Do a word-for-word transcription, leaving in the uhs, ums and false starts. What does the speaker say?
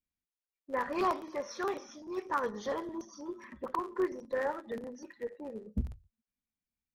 La réalisation est signée par John Missy, le compositeur de musique de film.